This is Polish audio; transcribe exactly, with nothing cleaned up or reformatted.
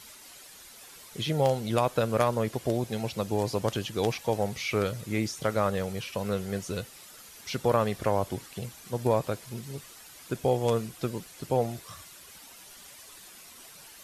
Zimą i latem rano i po południu można było zobaczyć gołoszkową przy jej straganie umieszczonym między przyporami prałatówki. No była tak typowo, typ, typową